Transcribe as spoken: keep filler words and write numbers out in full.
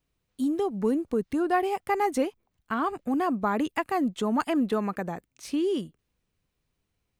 ᱤᱧ ᱫᱚ ᱵᱟᱹᱧ ᱯᱟᱹᱛᱭᱟᱹᱣ ᱫᱟᱲᱮᱭᱟᱜ ᱠᱟᱱᱟ ᱡᱮ ᱟᱢ ᱚᱱᱟ ᱵᱟᱹᱲᱤᱡ ᱟᱠᱟᱱ ᱡᱚᱢᱟᱜ ᱮᱢ ᱡᱚᱢ ᱟᱠᱟᱫᱟ ᱾ ᱪᱷᱤ !